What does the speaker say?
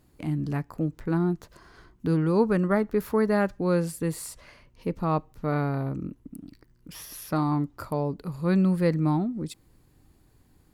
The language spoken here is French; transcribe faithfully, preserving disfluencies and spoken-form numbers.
and La Complainte de l'Aube. And right before that was this hip-hop um, song called Renouvellement, which